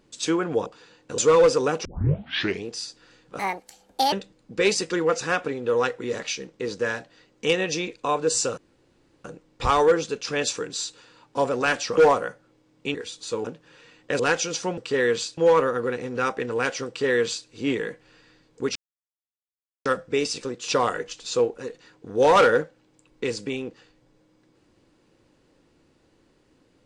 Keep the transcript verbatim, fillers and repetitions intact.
two in one, as well as electric machines. Um, and basically what's happening in the light reaction is that energy of the sun powers the transference of electrons water in here. So as electrons from carriers water are going to end up in electron carriers here, which are basically charged. So uh, water is being